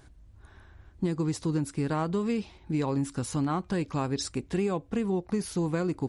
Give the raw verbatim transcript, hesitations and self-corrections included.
Njegovi studentski radovi, violinska sonata i klavirski trio privukli su veliku